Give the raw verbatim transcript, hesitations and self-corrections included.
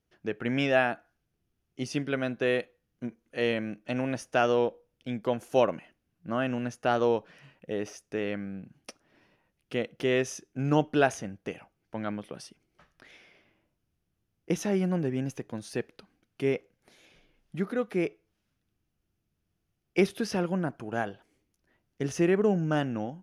deprimida y simplemente eh, en un estado inconforme, ¿no? En un estado este, que, que es no placentero, pongámoslo así. Es ahí en donde viene este concepto, que yo creo que esto es algo natural. El cerebro humano